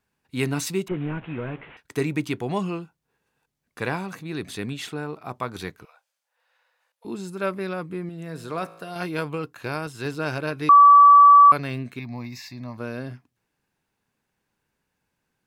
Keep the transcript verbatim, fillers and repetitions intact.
Je na světě nějaký lék, který by ti pomohl? Král chvíli přemýšlel a pak řekl. Uzdravila by mě zlatá jablka ze zahrady panenky mojí synové.